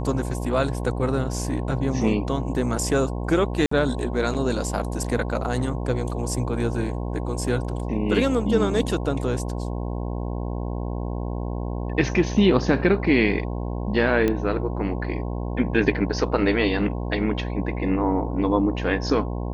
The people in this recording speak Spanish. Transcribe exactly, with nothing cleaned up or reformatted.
montón de festivales, ¿te acuerdas? Sí, había un Sí, montón, demasiados. Creo que era el, el verano de las artes, que era cada año, que habían como cinco días de, de conciertos. Pero ya sí, no, ya no han y hecho tanto estos. es que sí, o sea, creo que ya es algo como que em- desde que empezó pandemia ya n- hay mucha gente que no, no va mucho a eso.